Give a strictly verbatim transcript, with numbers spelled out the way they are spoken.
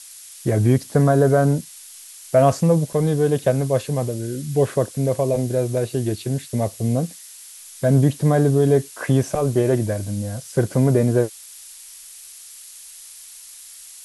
Ya büyük ihtimalle ben ben aslında bu konuyu böyle kendi başıma da böyle boş vaktimde falan biraz daha şey geçirmiştim aklımdan. Ben büyük ihtimalle böyle kıyısal bir yere giderdim ya. Sırtımı denize